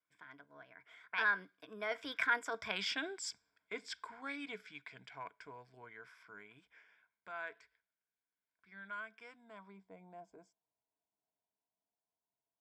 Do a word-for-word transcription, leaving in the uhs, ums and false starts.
find a lawyer. Right. Um, no fee consultations. It's great if you can talk to a lawyer free, but you're not getting everything necessary.